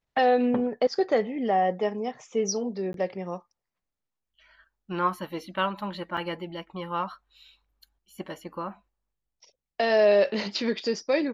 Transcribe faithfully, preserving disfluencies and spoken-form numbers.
Euh, est-ce que tu as vu la dernière saison de Black Mirror? Non, ça fait super longtemps que j'ai pas regardé Black Mirror. Il s'est passé quoi? Euh, tu veux que je te spoil